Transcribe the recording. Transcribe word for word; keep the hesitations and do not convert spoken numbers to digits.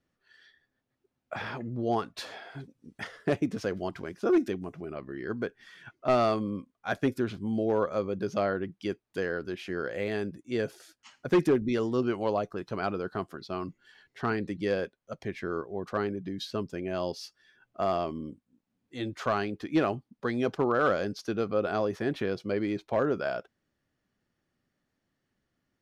want, I hate to say want to win, because I think they want to win every year, but um, I think there's more of a desire to get there this year. And if, I think they would be a little bit more likely to come out of their comfort zone trying to get a pitcher or trying to do something else um, in trying to, you know, bring up Herrera instead of an Ali Sanchez, maybe is part of that.